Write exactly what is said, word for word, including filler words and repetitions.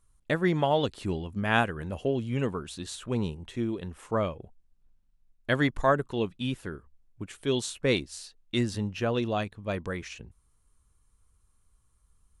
Every molecule of matter in the whole universe is swinging to and fro. Every particle of ether which fills space is in jelly-like vibration.